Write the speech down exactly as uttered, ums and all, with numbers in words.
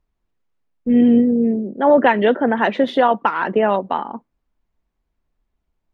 嗯，那我感觉可能还是需要拔掉吧。